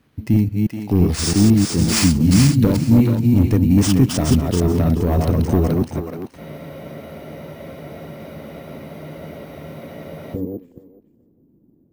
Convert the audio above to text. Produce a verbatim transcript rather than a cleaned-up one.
consigli, dogmi, interviste, tanto, tanto altro ancora.